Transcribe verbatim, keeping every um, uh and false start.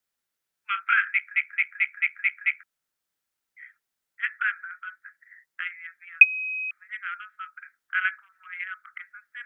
Ay, Dios mío, oye a nosotros, a la comunidad, porque eso es de